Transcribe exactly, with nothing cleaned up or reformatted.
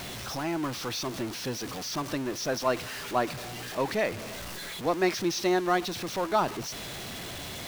clamor for something physical, something that says like, like, okay, what makes me stand righteous before God? It's